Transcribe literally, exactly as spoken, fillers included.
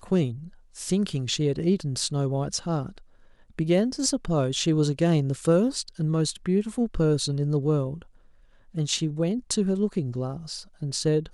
Queen, thinking she had eaten Snow White's heart, began to suppose she was again the first and most beautiful person in the world, and she went to her looking-glass and said,